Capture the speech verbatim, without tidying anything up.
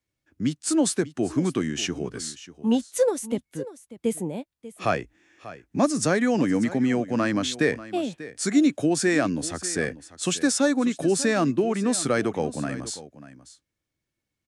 みっつのステップを踏むという手法です。みっつのステップですね。はい。まず材料の読み込みを行いまして、ええ、次に構成案の作成、そして最後に構成案通りのスライド化を行います。